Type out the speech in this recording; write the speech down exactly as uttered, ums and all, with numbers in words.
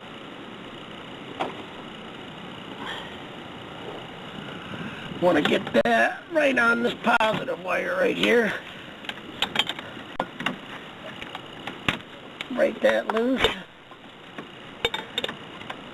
Want to get that right on this positive wire right here. Break that loose.